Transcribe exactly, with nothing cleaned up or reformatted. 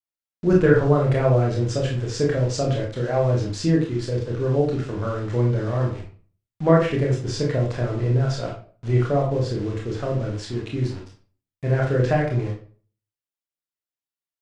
with their Hellenic allies, and such of the Sicel subjects or allies of Syracuse as had revolted from her and joined their army, marched against the Sicel town Inessa, the Acropolis in which was held by the Syracusans, and after attacking it,